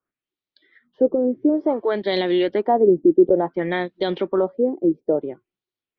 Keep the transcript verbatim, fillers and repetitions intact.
Su colección se encuentra en la Biblioteca del Instituto Nacional de Antropología e Historia.